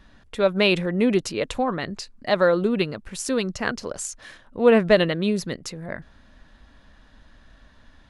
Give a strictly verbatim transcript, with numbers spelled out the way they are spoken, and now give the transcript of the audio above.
To have made her nudity a torment, ever eluding a pursuing Tantalus, would have been an amusement to her.